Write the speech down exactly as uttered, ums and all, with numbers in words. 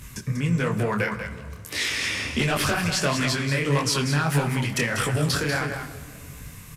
minder worden. In Afghanistan is een Nederlandse NAVO-militair gewond geraakt.